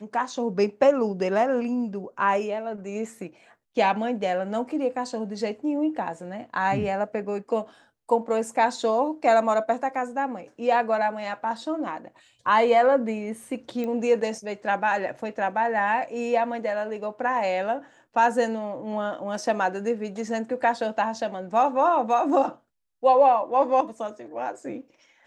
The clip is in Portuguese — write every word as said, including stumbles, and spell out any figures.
um cachorro bem peludo, ele é lindo. Aí ela disse que a mãe dela não queria cachorro de jeito nenhum em casa, né? Aí Hum. ela pegou e co- comprou esse cachorro, que ela mora perto da casa da mãe. E agora a mãe é apaixonada. Aí ela disse que um dia desse veio trabalhar, foi trabalhar e a mãe dela ligou para ela, fazendo uma, uma chamada de vídeo, dizendo que o cachorro estava chamando vovó, vovó, vovó, vovó, só se for assim.